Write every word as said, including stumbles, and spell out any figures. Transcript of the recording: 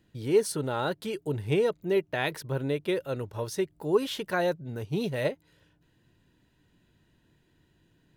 ये सुना कि उन्हें अपने टैक्स भरने के अनुभव से कोई शिकायत नहीं है।